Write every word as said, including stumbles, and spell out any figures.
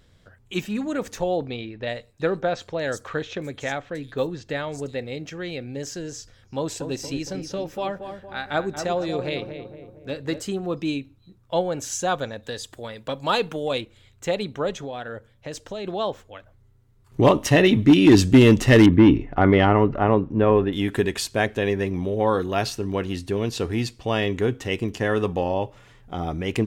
If you would have told me that their best player, Christian McCaffrey, goes down with an injury and misses most of the season so far, I, I would tell you, hey, the, the team would be oh and seven at this point. But my boy, Teddy Bridgewater, has played well for them. Well, Teddy B is being Teddy B. I mean, I don't I don't know that you could expect anything more or less than what he's doing. So he's playing good, taking care of the ball, uh, making